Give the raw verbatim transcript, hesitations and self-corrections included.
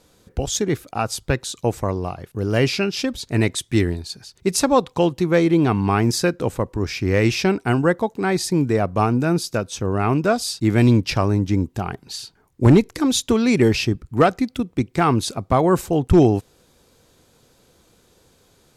positive aspects of our life, relationships, and experiences. It's about cultivating a mindset of appreciation and recognizing the abundance that surrounds us, even in challenging times. When it comes to leadership, gratitude becomes a powerful tool